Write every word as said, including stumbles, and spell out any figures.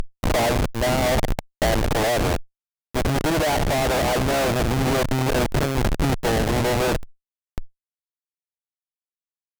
now and forever. If you do that, Father, I know that we will be a changed people. We will live